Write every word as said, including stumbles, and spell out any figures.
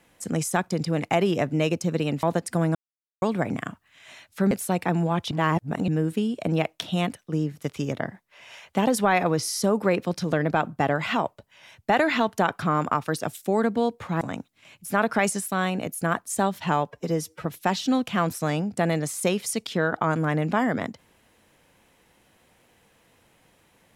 constantly sucked into an eddy of negativity and all that's going on in the world right now. For me, it's like I'm watching that movie and yet can't leave the theater. That is why I was so grateful to learn about BetterHelp. BetterHelp dot com offers affordable pricing. It's not a crisis line. It's not self-help. It is professional counseling done in a safe, secure online environment.